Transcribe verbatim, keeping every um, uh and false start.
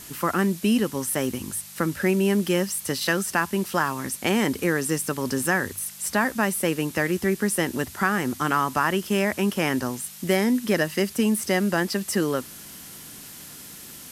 for unbeatable savings. From premium gifts to show-stopping flowers and irresistible desserts, start by saving thirty-three percent with Prime on all body care and candles. Then get a fifteen-stem bunch of tulips.